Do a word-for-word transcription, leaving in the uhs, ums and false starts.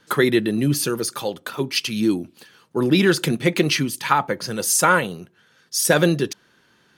created a new service called Coach to You, where leaders can pick and choose topics and assign seven to